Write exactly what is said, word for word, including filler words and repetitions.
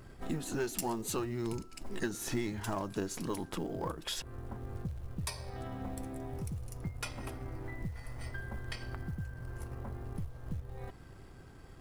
use this one so you can see how this little tool works.